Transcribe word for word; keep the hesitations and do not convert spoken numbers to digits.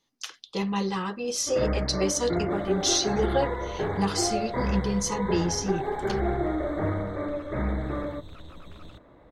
Der Malawisee entwässert über den Shire nach Süden in den Sambesi.